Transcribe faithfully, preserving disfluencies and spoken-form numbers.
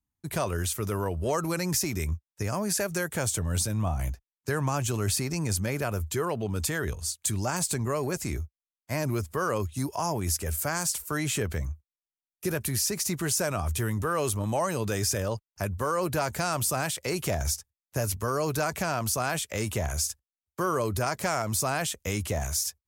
Colors for their award-winning seating, they always have their customers in mind. Their modular seating is made out of durable materials to last and grow with you. And with Burrow, you always get fast, free shipping. Get up to sixty percent off during Burrow's Memorial Day sale at burrow.com slash ACAST. That's burrow.com slash ACAST. burrow.com slash ACAST.